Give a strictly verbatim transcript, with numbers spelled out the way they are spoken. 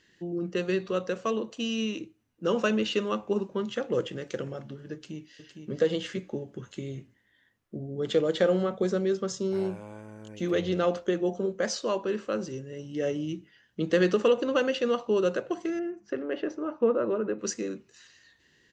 O interventor até falou que não vai mexer no acordo com o Ancelotti, né? Que era uma dúvida que, que muita gente ficou, porque o Ancelotti era uma coisa mesmo assim ah, que entendi. O Edinaldo pegou como pessoal para ele fazer, né? E aí o interventor falou que não vai mexer no acordo, até porque se ele mexesse no acordo agora, depois que